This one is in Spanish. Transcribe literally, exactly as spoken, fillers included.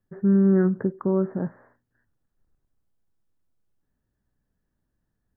Mío, qué cosas.